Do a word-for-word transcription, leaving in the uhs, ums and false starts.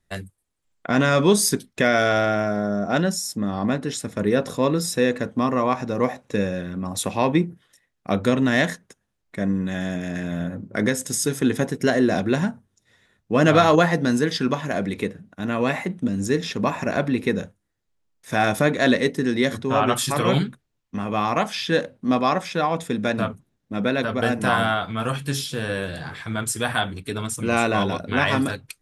انا بص كأنس ما عملتش سفريات خالص. هي كانت مرة واحدة رحت آه، مع صحابي، أجرنا يخت. كان آه، أجازة الصيف اللي فاتت، لا اللي قبلها. وأنا بقى اه. واحد منزلش البحر قبل كده، أنا واحد منزلش بحر قبل كده. ففجأة لقيت ما اليخت وهو بتعرفش تعوم؟ بيتحرك. ما بعرفش ما بعرفش أقعد في البانيو، طب ما بالك طب بقى انت إن أعوم. ما روحتش آه، حمام سباحة قبل كده مثلا مع لا لا لا اصحابك مع لا حم... عيلتك؟